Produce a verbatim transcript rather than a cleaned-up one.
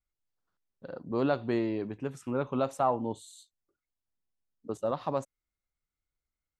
بيقول لك بي... بتلف اسكندريه كلها في ساعه ونص بصراحه. بس